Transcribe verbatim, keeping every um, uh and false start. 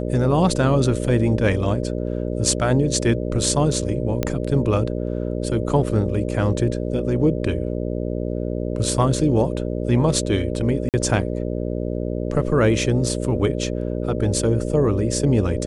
In the last hours of fading daylight, the Spaniards did precisely what Captain Blood so confidently counted that they would do. Precisely what they must do to meet the attack, preparations for which had been so thoroughly simulated.